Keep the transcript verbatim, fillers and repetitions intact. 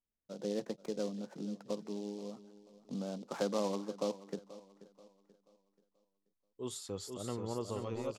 دايرتك كده والناس اللي انت برضو م- مصاحبها واصدقائك كده. بص يا اسطى، انا من وانا صغير